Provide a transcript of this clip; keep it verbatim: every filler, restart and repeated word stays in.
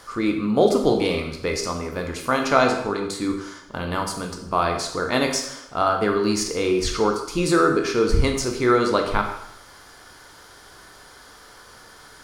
create multiple games based on the Avengers franchise, according to an announcement by Square Enix. Uh, they released a short teaser that shows hints of heroes like Cap-